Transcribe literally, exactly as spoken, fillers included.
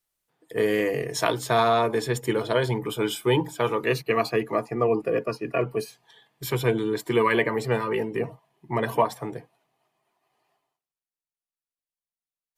eh, salsa de ese estilo, ¿sabes? Incluso el swing, ¿sabes lo que es? Que vas ahí como haciendo volteretas y tal, pues eso es el estilo de baile que a mí se me da bien, tío. Manejo bastante.